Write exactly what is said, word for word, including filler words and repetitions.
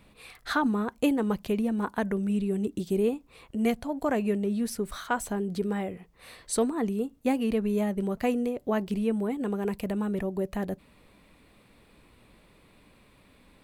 Hama ĩna makĩria ma andũ mirioni igĩrĩ na ĩtongoragio nĩ Yusuf Hassan Jimael. Somali yagĩire wĩyathi mwaka-inĩ wa ngiri ĩmwe na magana kenda ma mĩrongo ĩtandatũ.